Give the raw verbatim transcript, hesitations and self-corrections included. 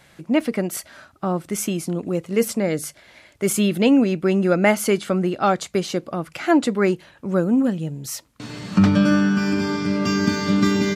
Significance of the season with listeners. This evening we bring you a message from the Archbishop of Canterbury, Rowan Williams.